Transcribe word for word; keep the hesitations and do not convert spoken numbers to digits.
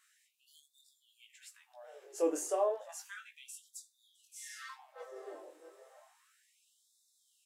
Interesting. So the song is fairly basic.